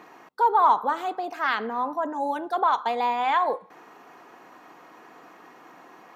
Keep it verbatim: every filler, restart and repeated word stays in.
ก็บอกว่าให้ไปถามน้องคนนู้นก็บอกไปแล้ว